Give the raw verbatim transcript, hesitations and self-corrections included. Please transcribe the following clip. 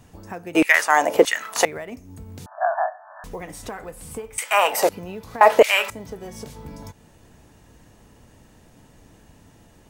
how good you guys are in the kitchen. So you ready? We're gonna start with six eggs. So can you crack the eggs into this